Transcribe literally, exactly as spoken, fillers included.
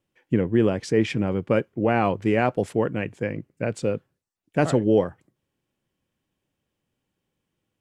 you know, relaxation of it. But wow, the Apple Fortnite thing, that's a, that's All right. a war.